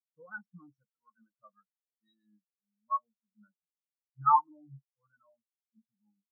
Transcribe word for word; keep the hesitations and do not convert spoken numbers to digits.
The last concept we're going to cover is levels of measure. Nominal, ordinal, integral,